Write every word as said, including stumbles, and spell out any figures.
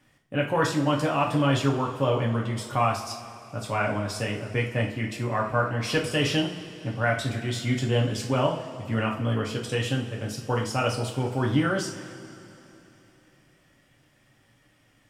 And of course, you want to optimize your workflow and reduce costs. That's why I want to say a big thank you to our partner, ShipStation, and perhaps introduce you to them as well. If you're not familiar with ShipStation, they've been supporting Side Hustle School for years.